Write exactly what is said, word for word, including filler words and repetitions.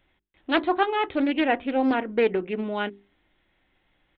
Ng'ato ka ng'ato nigi ratiro mar bedo gi mwandu.